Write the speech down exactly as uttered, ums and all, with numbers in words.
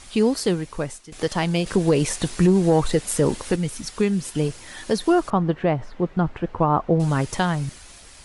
He also requested that I make a waist of blue-watered silk for Missus Grimsley, as work on the dress would not require all my time.